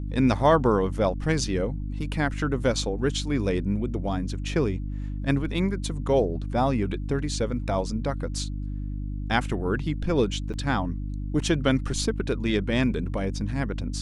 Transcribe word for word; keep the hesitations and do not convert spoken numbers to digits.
In the harbor of Valparaiso, he captured a vessel richly laden with the wines of Chile and with ingots of gold valued at thirty-seven thousand ducats. Afterward, he pillaged the town, which had been precipitately abandoned by its inhabitants.